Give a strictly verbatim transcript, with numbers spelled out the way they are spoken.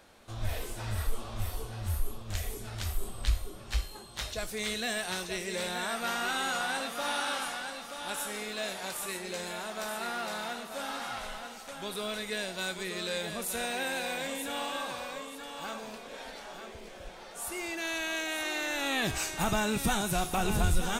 شفيل أغيل أبا الفاس أصيل أصيل أبا الفاس بزرگ قبیل حسین سینه ابوالفضل ابوالفضل